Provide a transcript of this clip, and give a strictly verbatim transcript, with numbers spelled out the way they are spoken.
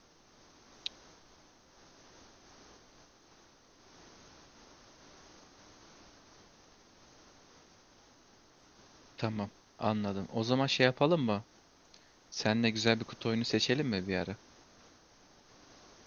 Tamam, anladım. O zaman şey yapalım mı? Seninle güzel bir kutu oyunu seçelim mi bir ara?